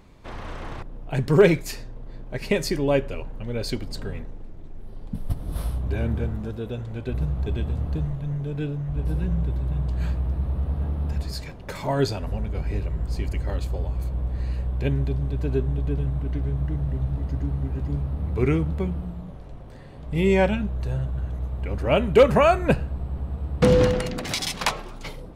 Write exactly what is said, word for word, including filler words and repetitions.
I braked! I can't see the light though. I'm gonna assume it's green. That has got cars on them. I want to go hit them, see if the cars fall off. Don't run! Don't run!